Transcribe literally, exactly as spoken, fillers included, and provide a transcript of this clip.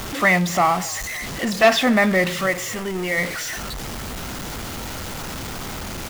Fram Sauce is best remembered for its silly lyrics.